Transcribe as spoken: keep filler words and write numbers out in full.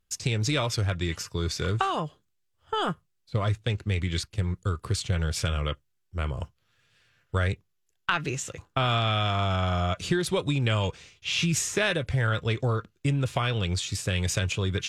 T M Z also had the exclusive. Oh, huh. So I think maybe just Kim or Kris Jenner sent out a memo, right? Obviously. Uh, here's what we know. She said apparently, or in the filings, she's saying essentially that